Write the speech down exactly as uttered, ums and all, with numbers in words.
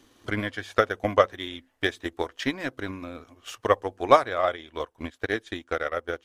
prin necesitatea combaterii pestei porcine, prin suprapopularea ariilor cu mistreței care ar avea